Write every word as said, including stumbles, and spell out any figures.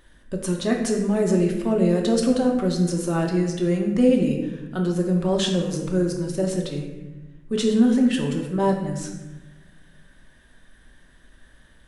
But such acts of miserly folly are just what our present society is doing daily under the compulsion of a supposed necessity, which is nothing short of madness.